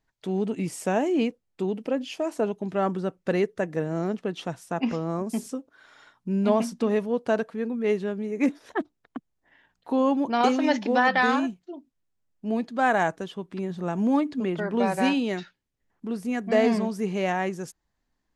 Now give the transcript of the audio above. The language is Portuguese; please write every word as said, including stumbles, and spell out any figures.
Tudo, isso aí, tudo para disfarçar. Vou comprar uma blusa preta grande para disfarçar a pança. Nossa, tô revoltada comigo mesma, amiga. Como eu Nossa, mas que engordei. barato. Muito barata as roupinhas lá, muito mesmo. Super barato. Blusinha, blusinha dez, Hum, onze reais. Assim.